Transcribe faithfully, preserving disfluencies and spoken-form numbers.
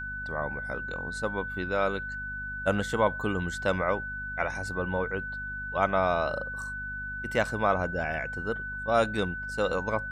معهم الحلقة، والسبب في ذلك أن الشباب كلهم اجتمعوا على حسب الموعد، وأنا قلت يا أخي ما لها داعي أعتذر، فقمت ضغطت